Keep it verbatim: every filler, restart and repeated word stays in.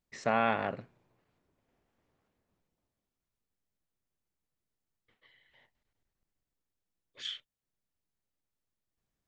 Zar.